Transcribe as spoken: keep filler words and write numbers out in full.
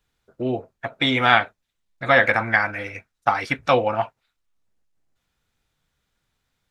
โอ้แฮปปี้มากแล้วก็อยากจะทำงานในสายคริปโตเนาะ